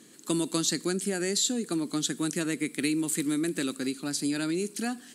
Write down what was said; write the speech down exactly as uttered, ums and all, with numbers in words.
Como consecuencia de eso y como consecuencia de que creímos firmemente lo que dijo la señora ministra,